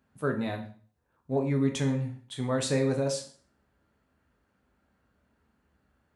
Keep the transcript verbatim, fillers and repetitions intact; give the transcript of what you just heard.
Ferdinand, won't you return to Marseille with us?